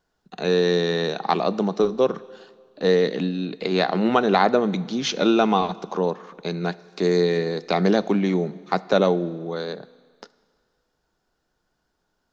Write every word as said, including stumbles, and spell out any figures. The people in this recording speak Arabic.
آه، على قد ما تقدر. آه، ال- هي عموما العادة ما بتجيش إلا مع التكرار، إنك آه، تعملها كل يوم حتى لو